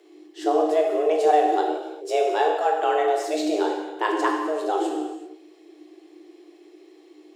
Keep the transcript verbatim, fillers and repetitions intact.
সমুদ্রে ঘূর্ণিঝড়ের ফলে যে ভয়ঙ্কর টর্নেডো সৃষ্টি হয় তার চাক্ষুষ দর্শন।